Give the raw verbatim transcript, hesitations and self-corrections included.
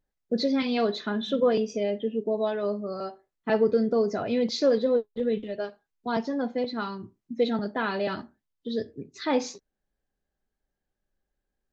我之前也有尝试过一些，就是锅包肉和排骨炖豆角，因为吃了之后就会觉得哇，真的非常非常的大量，就是菜系